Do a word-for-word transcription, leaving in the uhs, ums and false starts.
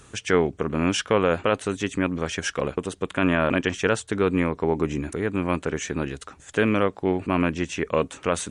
Kościół, problemy w szkole, praca z dziećmi odbywa się w szkole. To spotkania najczęściej raz w tygodniu, około godziny. Jeden wolontariusz, jedno dziecko. W tym roku mamy dzieci od klasy